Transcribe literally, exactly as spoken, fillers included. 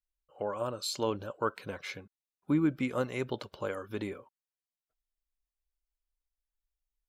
or on a slow network connection, we would be unable to play our video.